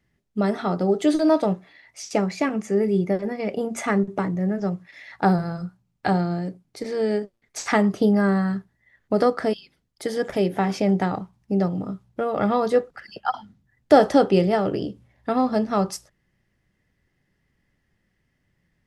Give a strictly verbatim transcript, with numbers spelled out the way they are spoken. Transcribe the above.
蛮好的。我就是那种小巷子里的那个英餐版的那种，呃呃，就是餐厅啊，我都可以，就是可以发现到，你懂吗？然后然后我就可以哦的特别料理，然后很好吃。